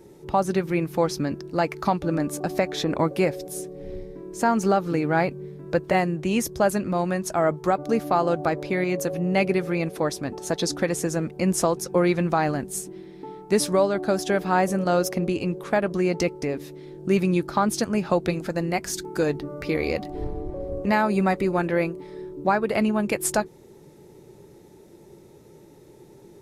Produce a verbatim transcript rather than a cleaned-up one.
Positive reinforcement, like compliments, affection, or gifts. Sounds lovely, right? But then these pleasant moments are abruptly followed by periods of negative reinforcement, such as criticism, insults, or even violence. This roller coaster of highs and lows can be incredibly addictive, leaving you constantly hoping for the next good period. Now you might be wondering, why would anyone get stuck